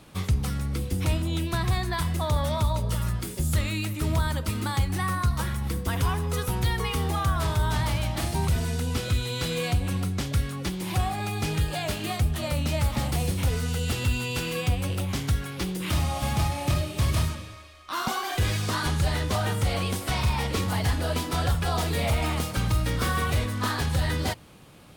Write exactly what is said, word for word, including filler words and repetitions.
Hey, my hand up, oh, say if you wanna be mine now. My heart just standing wide. Hey, hey, hey, yeah, yeah, yeah. Hey, hey, hey. Ahora ritmo en por ser y ser y bailando ritmo loco, yeah.